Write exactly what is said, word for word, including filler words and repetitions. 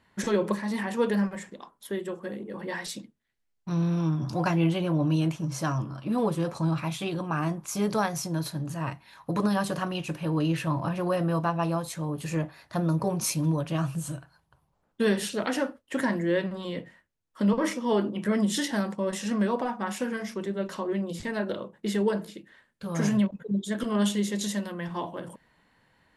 说有不开心，还是会跟他们去聊，所以就会也也还行。嗯，我感觉这点我们也挺像的，因为我觉得朋友还是一个蛮阶段性的存在，我不能要求他们一直陪我一生，而且我也没有办法要求就是他们能共情我这样子。对，是的，而且就感觉你很多时候，你比如说你之前的朋友，其实没有办法设身处地的考虑你现在的一些问题，就是对，你们可能之间更多的是一些之前的美好回忆。